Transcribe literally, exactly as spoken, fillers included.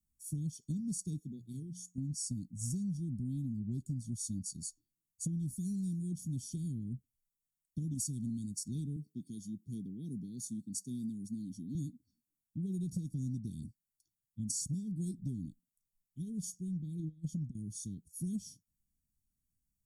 Fresh, unmistakable Irish Spring scent zings your brain and awakens your senses. So when you finally emerge from the shower, thirty-seven minutes later, because you pay the water bill so you can stay in there as long as you want, you're ready to take on the day. And smell great doing it. Irish Spring Body Wash and Bar Soap. Fresh,